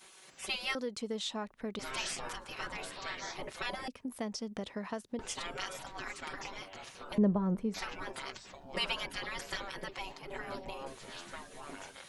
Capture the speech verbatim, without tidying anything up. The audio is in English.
She yielded to the shocked protestations of the others, however, and finally consented that her husband should invest a large part of it in the bonds he so wanted, leaving a generous sum in the bank in her own name.